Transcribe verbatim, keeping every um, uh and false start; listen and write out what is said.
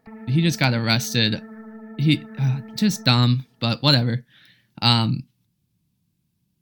he just got arrested. He uh, just dumb, but whatever. Um,